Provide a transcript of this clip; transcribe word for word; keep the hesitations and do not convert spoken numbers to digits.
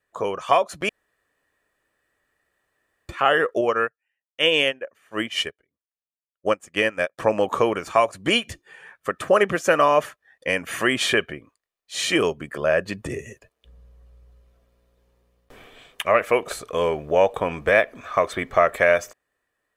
Code HawksBeat, entire order, and free shipping. Once again, that promo code is HawksBeat for twenty percent off and free shipping. She'll be glad you did. All right, folks, uh, welcome back. HawksBeat Podcast.